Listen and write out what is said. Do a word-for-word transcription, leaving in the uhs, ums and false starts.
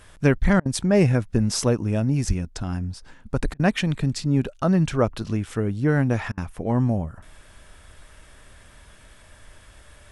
Their parents may have been slightly uneasy at times, but the connection continued uninterruptedly for a year and a half or more.